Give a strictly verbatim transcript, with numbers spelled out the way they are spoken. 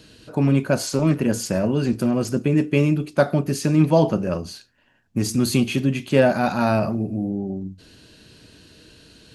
comunicação entre as células, então elas dependem, dependem do que está acontecendo em volta delas. Nesse, no sentido de que a, a, a- o,